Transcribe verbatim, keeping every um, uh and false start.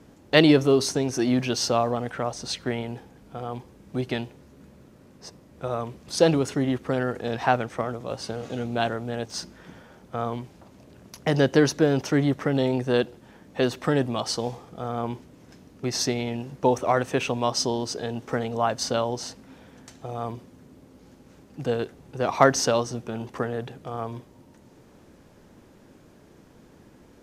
any of those things that you just saw run across the screen, um, we can um, send to a three D printer and have in front of us in, in a matter of minutes. Um, and that there's been three D printing that has printed muscle. Um, we've seen both artificial muscles and printing live cells. Um, the, the heart cells have been printed. Um,